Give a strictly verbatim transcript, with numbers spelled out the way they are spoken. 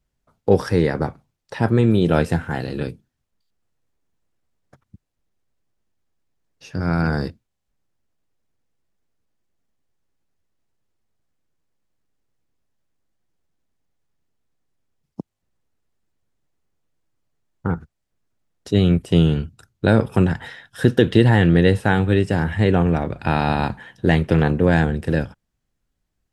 โอเคอะแบบแทบไม่มีรอยเสียหายอะไรเลยใช่อ่ะจริงจริงแล้วคนไทยคือตึกที่ไทยมันไม่ได้สร้างเพื่อที่จะให้รองรับอ่าแรงตรงนั้นด้วยมันก็เลย